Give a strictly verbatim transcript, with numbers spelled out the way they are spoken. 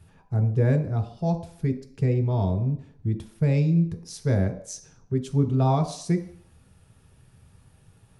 And then a hot fit came on with faint sweats, which would last six